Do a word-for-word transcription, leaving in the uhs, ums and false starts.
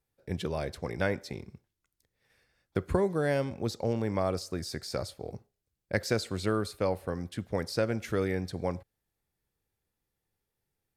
in July twenty nineteen. The program was only modestly successful. Excess reserves fell from two point seven trillion dollars to one